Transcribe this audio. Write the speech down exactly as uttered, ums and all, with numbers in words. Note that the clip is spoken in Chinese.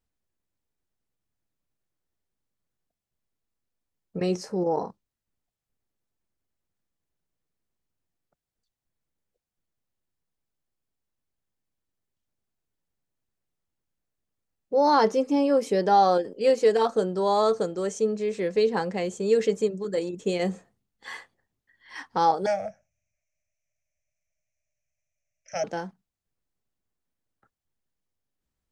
没错。哇，今天又学到又学到很多很多新知识，非常开心，又是进步的一天。好，那好的。